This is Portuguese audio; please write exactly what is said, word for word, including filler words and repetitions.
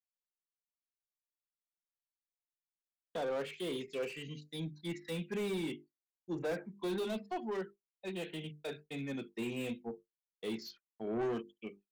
Cara, eu acho que é isso. Eu acho que a gente tem que sempre usar essas coisas a nosso favor. Já que a gente está despendendo tempo, é esforço,